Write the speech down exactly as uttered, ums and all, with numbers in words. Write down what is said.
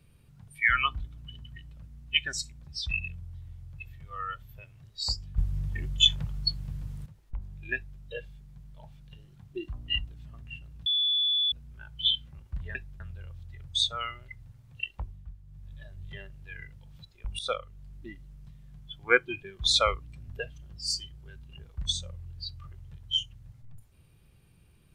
If you're not a complete retard, you can skip this video. If you are a feminist, you cannot. Let f of a b be the function that maps from gender of the observer a and gender of the observed b. So whether the observer can definitely see whether the observer is privileged.